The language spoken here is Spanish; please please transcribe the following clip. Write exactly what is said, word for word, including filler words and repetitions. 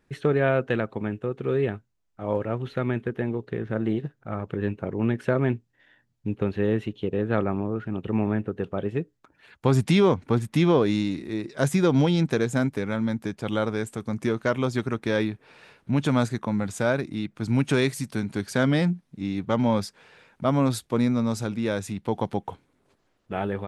historia te la comento otro día. Ahora justamente tengo que salir a presentar un examen. Entonces, si quieres, hablamos en otro momento, ¿te parece? Positivo, positivo. Y eh, ha sido muy interesante realmente charlar de esto contigo, Carlos. Yo creo que hay mucho más que conversar y pues mucho éxito en tu examen y vamos, vámonos poniéndonos al día así poco a poco. Dale, Juan.